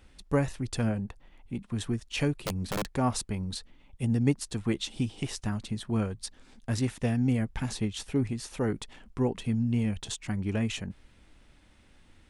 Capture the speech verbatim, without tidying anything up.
His breath returned. It was with chokings and gaspings, in the midst of which he hissed out his words, as if their mere passage through his throat brought him near to strangulation.